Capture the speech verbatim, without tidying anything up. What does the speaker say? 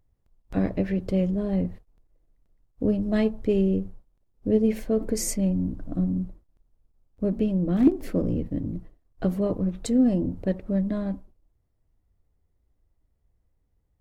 our everyday life, we might be really focusing on, we're being mindful even of what we're doing, but we're not